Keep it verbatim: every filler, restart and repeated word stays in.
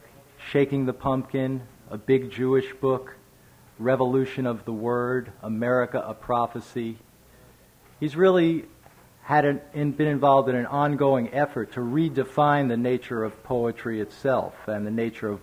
Shaking the Pumpkin, A Big Jewish Book, Revolution of the Word, America, a Prophecy. He's really had an, in, been involved in an ongoing effort to redefine the nature of poetry itself and the nature of